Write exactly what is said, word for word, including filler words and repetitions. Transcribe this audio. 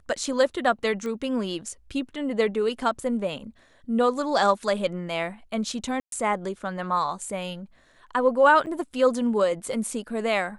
But she lifted up their drooping leaves, peeped into their dewy cups in vain. No little elf lay hidden there, and she turned sadly from them all, saying, "I will go out into the fields and woods and seek her there.